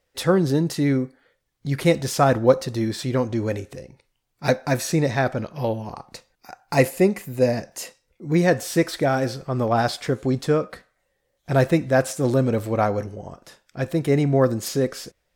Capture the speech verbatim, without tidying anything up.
turns into you can't decide what to do, so you don't do anything. I've, I've seen it happen a lot. I think that we had six guys on the last trip we took, and I think that's the limit of what I would want. I think any more than six,